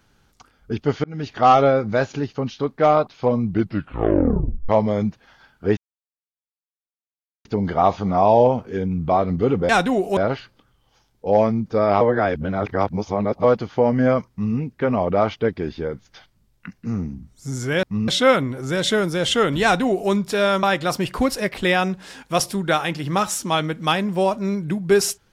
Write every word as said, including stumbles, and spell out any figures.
Ich befinde mich gerade westlich von Stuttgart, von Bitterfeld kommend Richtung Grafenau in Baden-Württemberg. Ja, du. Und, und äh, aber geil, bin halt gehabt, muss hundert Leute vor mir. Mhm, genau, da stecke ich jetzt. Sehr schön, sehr schön, sehr schön. Ja, du, und äh, Mike, lass mich kurz erklären, was du da eigentlich machst, mal mit meinen Worten. Du bist